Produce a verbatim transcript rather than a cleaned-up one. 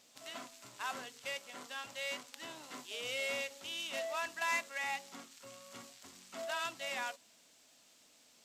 I will catch him someday soon. Yes, he is one black rat. Someday I'll